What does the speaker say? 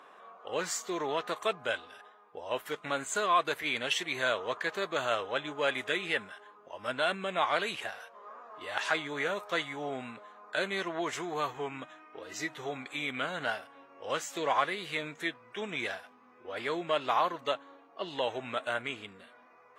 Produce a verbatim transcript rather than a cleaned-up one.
استر وتقبل، ووفق من ساعد في نشرها وكتبها ولوالديهم ومن أمن عليها. يا حي يا قيوم أنر وجوههم وزدهم إيمانا، واستر عليهم في الدنيا ويوم العرض، اللهم آمين.